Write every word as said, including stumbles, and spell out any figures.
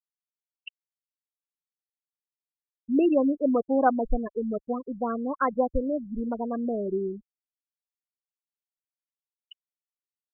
Milioni imwe kura magana imwe kwa ithano anja ati ni ngiri magana meri.